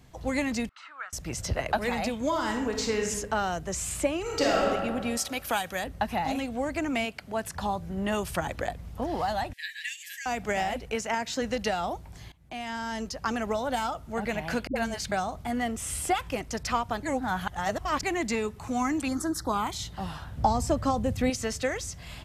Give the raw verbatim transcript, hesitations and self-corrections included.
We're going to do two recipes today. Okay. We're going to do one, which is uh, the same dough that you would use to make fry bread. Okay. Only we're going to make what's called no fry bread. Oh, I like that. No fry bread okay. is actually the dough. And I'm going to roll it out. We're okay. going to cook it on this grill. And then second, to top on, we're going to do corn, beans, and squash, oh. also called the Three Sisters.